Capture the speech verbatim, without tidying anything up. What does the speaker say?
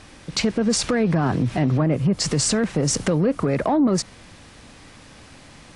tip of a spray gun, and when it hits the surface, the liquid almost